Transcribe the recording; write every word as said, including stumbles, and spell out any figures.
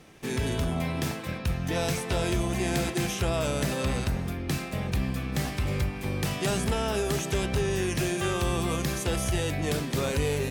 Я стою не дыша. Я знаю, что ты живешь в соседнем дворе.